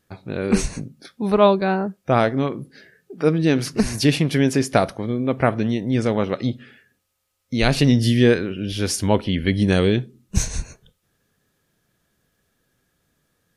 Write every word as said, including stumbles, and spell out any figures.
Wroga. Tak, no tam nie wiem, z dziesięć czy więcej statków. No, naprawdę nie, nie zauważyła. I ja się nie dziwię, że smoki wyginęły.